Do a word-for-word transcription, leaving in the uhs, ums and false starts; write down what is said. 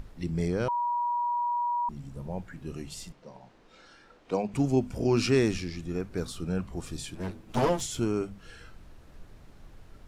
les meilleurs. Évidemment, plus de réussite dans, dans tous vos projets, je, je dirais personnels, professionnels, dans ce,